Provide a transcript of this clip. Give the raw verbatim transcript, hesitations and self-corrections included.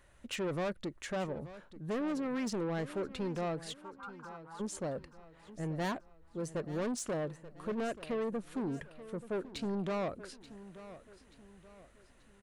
Future of Arctic travel. There was a reason why fourteen dogs one sled, and that was that one sled could not carry the food for fourteen dogs.